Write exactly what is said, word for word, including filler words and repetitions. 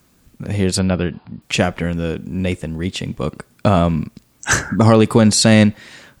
here's another chapter in the Nathan Reaching book. Um, Harley Quinn's saying,